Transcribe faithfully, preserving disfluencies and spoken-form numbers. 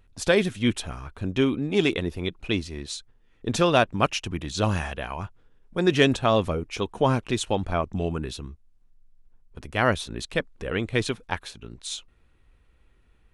The state of Utah can do nearly anything it pleases, until that much-to-be-desired hour, when the Gentile vote shall quietly swamp out Mormonism. But the garrison is kept there in case of accidents.